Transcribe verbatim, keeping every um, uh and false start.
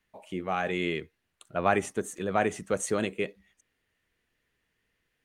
vari, la vari situaz- le varie situazioni che